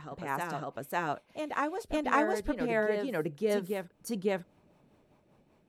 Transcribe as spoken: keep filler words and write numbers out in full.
help past us out. to help us out. And I was prepared, and I was prepared, you know, to, you know, to give, to give, to give